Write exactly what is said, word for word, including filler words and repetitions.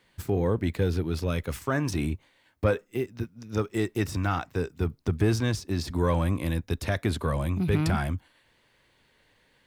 before because it was like a frenzy, but it, the, the, it, it's not. The, the, the business is growing and it, the tech is growing mm-hmm. big time.